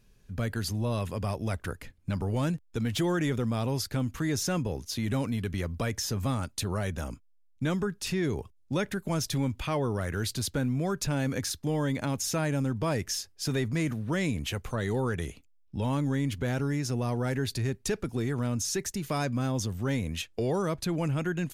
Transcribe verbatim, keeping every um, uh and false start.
Bikers love about Lectric. Number one, the majority of their models come pre-assembled, so you don't need to be a bike savant to ride them. Number two, Lectric wants to empower riders to spend more time exploring outside on their bikes, so they've made range a priority. Long-range batteries allow riders to hit typically around sixty-five miles of range or up to one hundred